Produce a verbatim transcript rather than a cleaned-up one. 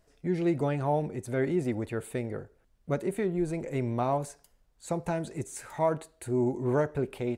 Usually going home, it's very easy with your finger. But if you're using a mouse, sometimes it's hard to replicate